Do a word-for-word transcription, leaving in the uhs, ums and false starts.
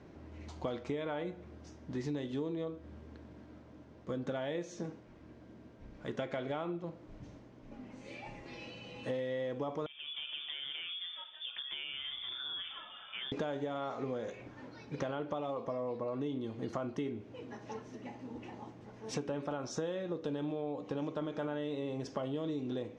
cualquiera ahí, Disney Junior, pues entra ese, ahí está cargando. Eh, voy a poner ahorita ya el canal para, para, para los niños, infantil. Ese está en francés, lo tenemos, tenemos también canal en, en español e inglés.